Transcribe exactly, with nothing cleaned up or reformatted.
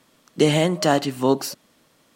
The hand title evokes